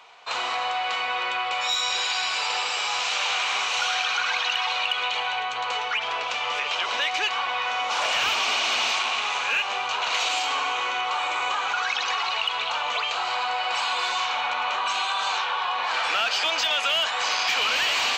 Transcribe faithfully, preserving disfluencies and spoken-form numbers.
巻き込んじまうぞ。これで